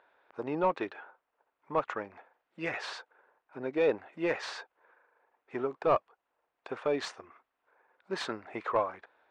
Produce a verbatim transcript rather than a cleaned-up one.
Then he nodded, muttering, "Yes," and again, "Yes." He looked up, to face them. "Listen," he cried.